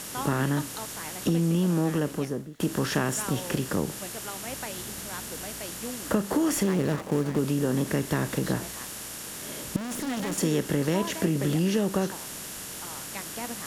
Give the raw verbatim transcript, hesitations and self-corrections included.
Pána in ni mogla pozabiti pošastnih krikov. Kako se je lahko zgodilo nekaj takega? Mislim, da se je preveč približal kak